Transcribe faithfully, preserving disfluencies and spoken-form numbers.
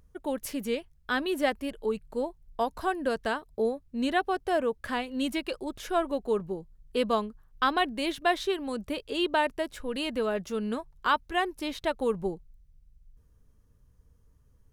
করছি যে আমি জাতির ঐক্য, অখণ্ডতা ও নিরাপত্তা রক্ষায় নিজেকে উৎসর্গ করব এবং আমার দেশবাসীর মধ্যে এই বার্তা ছড়িয়ে দেওয়ার জন্য আপ্রাণ চেষ্টা করব।